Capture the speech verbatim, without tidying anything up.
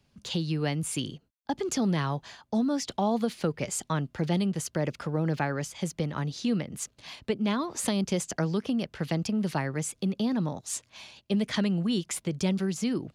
K U N C. Up until now, almost all the focus on preventing the spread of coronavirus has been on humans. But now scientists are looking at preventing the virus in animals. In the coming weeks, the Denver Zoo